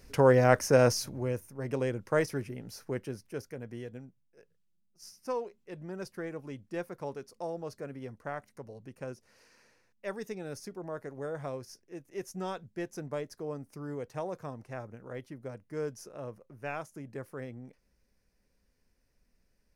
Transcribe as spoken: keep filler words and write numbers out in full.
regulatory access with regulated price regimes, which is just going to be an, so administratively difficult, it's almost going to be impracticable, because everything in a supermarket warehouse, it, it's not bits and bytes going through a telecom cabinet, right? You've got goods of vastly differing